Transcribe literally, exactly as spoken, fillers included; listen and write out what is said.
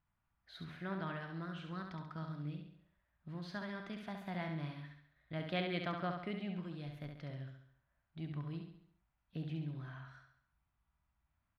soufflant dans leurs mains jointes encore nées, vont s'orienter face à la mer, laquelle n'est encore que du bruit à cette heure, du bruit et du noir.